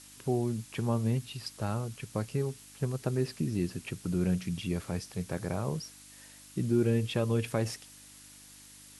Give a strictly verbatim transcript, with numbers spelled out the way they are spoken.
Pô, ultimamente está, tipo, aqui o clima tá meio esquisito. Tipo, durante o dia faz trinta graus e durante a noite faz